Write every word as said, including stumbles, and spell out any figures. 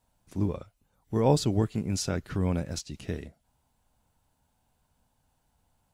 Flua, we're also working inside Corona S D K.